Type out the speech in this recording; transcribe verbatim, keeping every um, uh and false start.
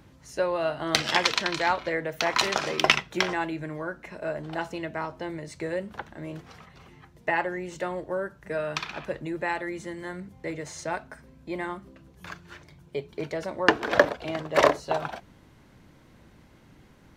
So, uh, um, as it turns out, they're defective. They do not even work. Uh, nothing about them is good. I mean, the batteries don't work. Uh, I put new batteries in them. They just suck, you know. It, it doesn't work. And uh, so...